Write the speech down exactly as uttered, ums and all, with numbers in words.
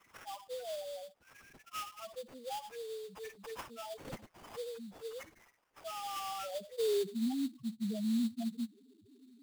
un peu, euh, un peu bizarre de, de, de se marier pour une série, enfin, que tout le monde trouve qu'il y a une